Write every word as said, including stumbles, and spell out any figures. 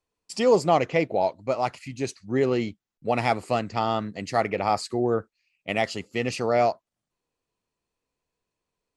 still is not a cakewalk, but like if you just really want to have a fun time and try to get a high score and actually finish a route,